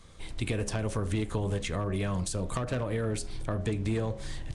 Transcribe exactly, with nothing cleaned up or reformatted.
to get a title for a vehicle that you already own. So car title errors are a big deal.